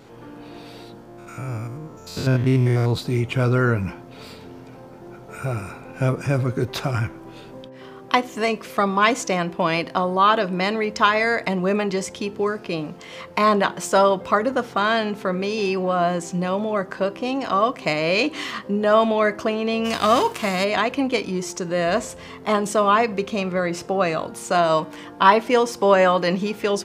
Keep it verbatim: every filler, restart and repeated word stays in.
uh, send emails to each other and uh, have, have a good time. I think from my standpoint, a lot of men retire and women just keep working. And so part of the fun for me was no more cooking, okay. No more cleaning, okay, I can get used to this. And so I became very spoiled. So I feel spoiled and he feels